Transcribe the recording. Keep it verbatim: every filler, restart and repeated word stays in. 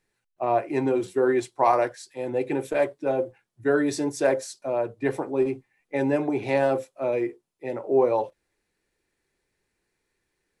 uh, in those various products, and they can affect uh, various insects uh, differently. And then we have uh, an oil